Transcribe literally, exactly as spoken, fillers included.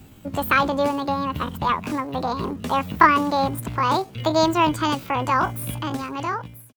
decide to do in the game affect the outcome of the game. They're fun games to play. The games are intended for adults and young adults.